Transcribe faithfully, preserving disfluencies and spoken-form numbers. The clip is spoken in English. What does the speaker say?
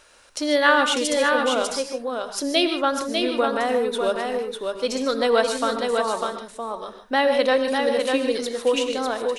Tina and Arash was taken worse. Some neighbour ran to the room where Mary was working. They did not know where to find her father. Mary had only come in a few minutes before she died.